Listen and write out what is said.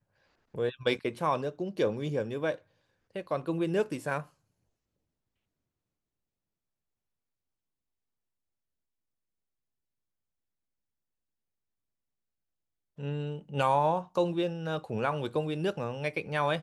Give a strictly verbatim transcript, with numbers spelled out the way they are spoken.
với mấy cái trò nữa cũng kiểu nguy hiểm như vậy. Thế còn công viên nước thì sao? Ừm, nó công viên ờ, khủng long với công viên nước nó ngay cạnh nhau ấy.